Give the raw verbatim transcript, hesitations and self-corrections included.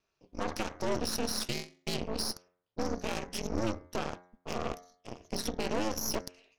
marcadores seus filhos num lugar de muita é, exuberância,